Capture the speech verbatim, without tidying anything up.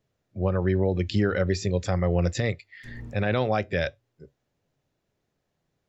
want to reroll the gear every single time I want to tank. And I don't like that.